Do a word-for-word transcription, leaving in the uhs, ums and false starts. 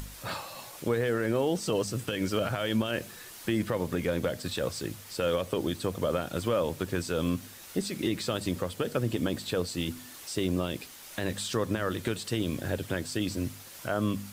we're hearing all sorts of things about how he might be probably going back to Chelsea. So I thought we'd talk about that as well, because um, it's an exciting prospect. I think it makes Chelsea seem like an extraordinarily good team ahead of next season. Um,